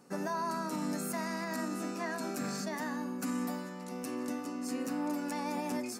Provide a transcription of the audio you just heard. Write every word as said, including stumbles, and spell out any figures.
along the sands and count the shells. Too many